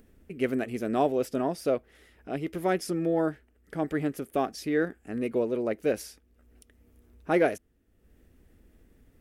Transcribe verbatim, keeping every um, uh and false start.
given that he's a novelist and all. So uh, he provides some more comprehensive thoughts here, and they go a little like this. Hi guys.